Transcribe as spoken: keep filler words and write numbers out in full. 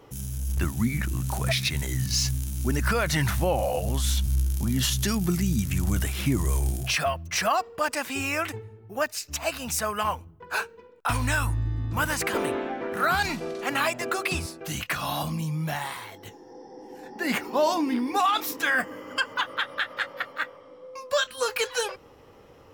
The real question is, when the curtain falls, will you still believe you were the hero? Chop, chop, Butterfield! What's taking so long? Oh no! Mother's coming! Run and hide the cookies! They call me mad. They call me monster! But look at them!